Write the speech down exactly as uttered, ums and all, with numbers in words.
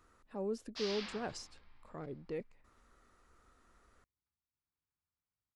"How was the girl dressed?" cried Dick.